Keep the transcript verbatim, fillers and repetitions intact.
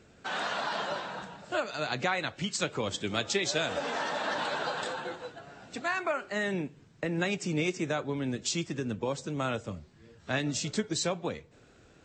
A guy in a pizza costume, I'd chase him. Do you remember in, in nineteen eighty, that woman that cheated in the Boston Marathon? And she took the subway.